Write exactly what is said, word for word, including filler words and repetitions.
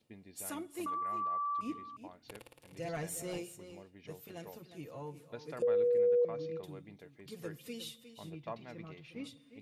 It's been designed Something from the ground up to be responsive and dare I say, with more visual the philanthropy controls. Of Let's start by looking at the classical web interface first. Fish, on the top navigation,